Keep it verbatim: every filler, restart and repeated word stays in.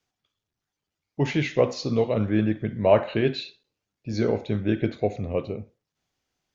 Uschi schwatzte noch ein wenig mit Margret, die sie auf dem Weg getroffen hatte.